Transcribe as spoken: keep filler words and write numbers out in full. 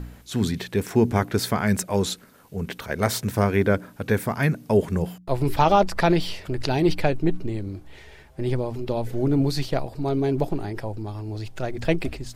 So sieht der Fuhrpark des Vereins aus. Und drei Lastenfahrräder hat der Verein auch noch. Auf dem Fahrrad kann ich eine Kleinigkeit mitnehmen. Wenn ich aber auf dem Dorf wohne, muss ich ja auch mal meinen Wocheneinkauf machen, muss ich drei Getränkekisten